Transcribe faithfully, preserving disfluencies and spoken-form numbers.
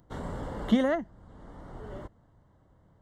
कील है?